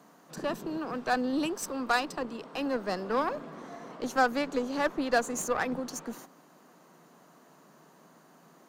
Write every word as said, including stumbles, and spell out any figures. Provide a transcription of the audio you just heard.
treffen und dann linksrum weiter die enge Wendung. Ich war wirklich happy, dass ich so ein gutes Gefühl